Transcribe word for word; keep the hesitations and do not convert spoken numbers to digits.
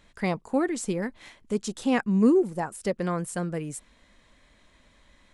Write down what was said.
cramped quarters here that you can't move without stepping on somebody's